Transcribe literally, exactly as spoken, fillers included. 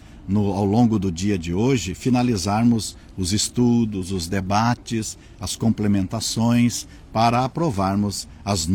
no, ao longo do dia de hoje, finalizarmos os estudos, os debates, as complementações, para aprovarmos as